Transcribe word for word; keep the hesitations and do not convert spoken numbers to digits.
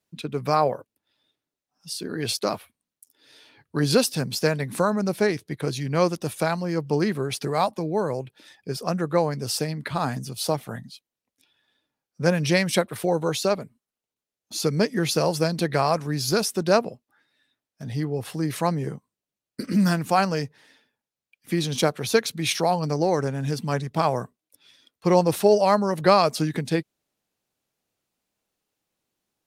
to devour. Serious stuff. Resist him, standing firm in the faith, because you know that the family of believers throughout the world is undergoing the same kinds of sufferings. Then in James chapter four, verse seven, submit yourselves then to God, resist the devil, and he will flee from you. And finally, Ephesians chapter six, be strong in the Lord and in his mighty power. Put on the full armor of God so you can take